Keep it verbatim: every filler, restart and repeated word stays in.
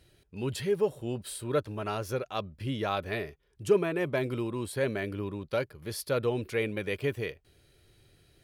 مجھے وہ خوبصورت مناظر اب بھی یاد ہیں جو میں نے بنگلورو سے منگلورو تک وِسٹاڈوم ٹرین میں دیکھے تھے۔